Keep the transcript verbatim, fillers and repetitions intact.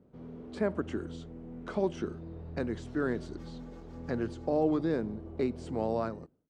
temperatures, culture, and experiences. And it's all within eight small islands.